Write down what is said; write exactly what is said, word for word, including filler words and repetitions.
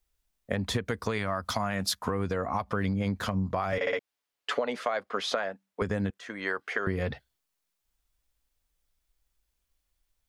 And typically our clients grow their operating income by twenty-five percent within a two-year period.